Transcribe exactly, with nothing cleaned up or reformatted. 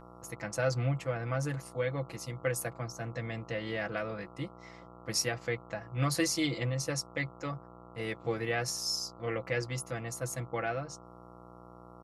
te cansabas mucho, además del fuego que siempre está constantemente ahí al lado de ti, pues sí afecta. No sé si en ese aspecto eh, podrías, o lo que has visto en estas temporadas,